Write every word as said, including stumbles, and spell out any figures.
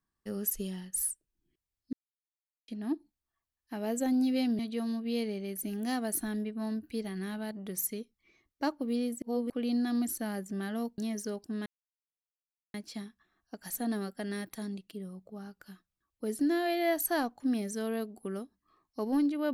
Celsius. Kino abazannyi b'emikino gy'omubyereerezi ng'abasambi b'omupiira n'abaddusi bakubirizibwa okulinamu essaawa zimala okunyeeza okumakya akasana we kanaatandikira okwaka. Bwe zinaawerera ssaawa kkumi ez'olweggulo, obungi bwe